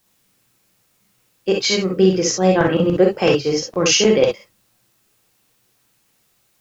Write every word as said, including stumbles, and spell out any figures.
It shouldn't be displayed on any book pages, or should it?